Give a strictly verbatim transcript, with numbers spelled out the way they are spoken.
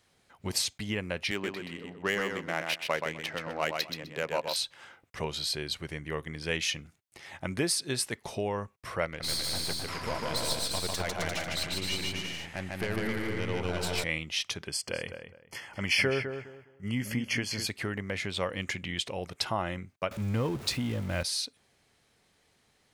with speed and agility rarely matched by the internal I T and DevOps processes within the organization. And this is the core premise and the promise of a tag management solution, and very little has changed to this day. I mean, sure, new features and security measures are introduced all the time, but no T M S